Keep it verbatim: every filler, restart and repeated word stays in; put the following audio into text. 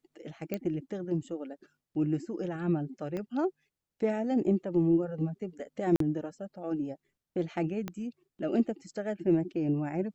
الحاجات اللي بتخدم شغلك واللي سوق العمل طالبها، فعلا انت بمجرد ما تبدأ تعمل دراسات عليا في الحاجات دي، لو انت بتشتغل في مكان وعارف